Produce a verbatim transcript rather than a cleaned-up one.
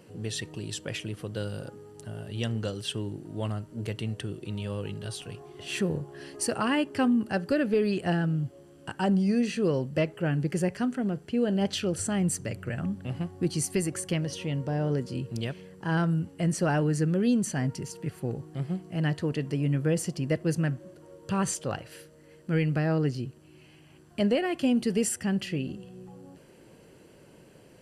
basically, especially for the uh, young girls who want to get into in your industry? Sure. So I come, I've got a very um, unusual background because I come from a pure natural science background, mm-hmm. which is physics, chemistry, and biology. Yep. Um, and so I was a marine scientist before, mm-hmm. and I taught at the university. That was my past life, marine biology. And then I came to this country